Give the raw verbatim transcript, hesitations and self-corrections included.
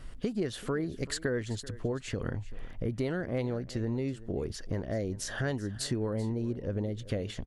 He gives free excursions to poor children, a dinner annually to the newsboys, and aids hundreds who are in need of an education.